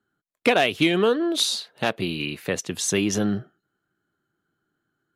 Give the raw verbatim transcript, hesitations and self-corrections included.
G'day humans, happy festive season.